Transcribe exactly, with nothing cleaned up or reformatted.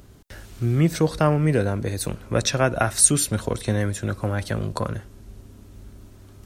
میفروختم و میدادم بهتون و چقدر افسوس میخورد که نمیتونه کمکمون کنه.